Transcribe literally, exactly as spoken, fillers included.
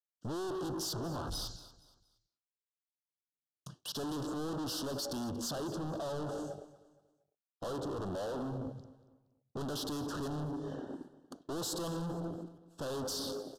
Wo ist sowas? Stell dir vor, du schlägst die Zeitung auf, heute oder morgen, und da steht drin, Ostern fällt